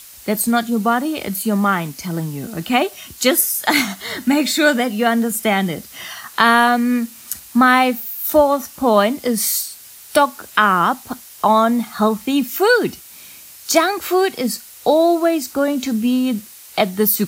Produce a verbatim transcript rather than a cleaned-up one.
That's not your body, it's your mind telling you, okay? Just make sure that you understand it. Um, my fourth point is stock up on healthy food. Junk food is always going to be at the